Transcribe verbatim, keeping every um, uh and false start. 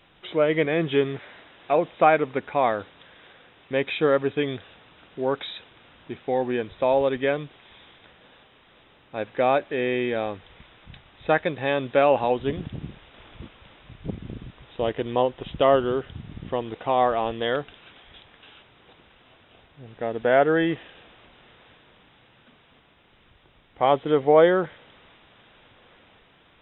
Volkswagen engine outside of the car. Make sure everything works before we install it again. I've got a uh, second-hand bell housing, so I can mount the starter from the car on there. I've got a battery, positive wire,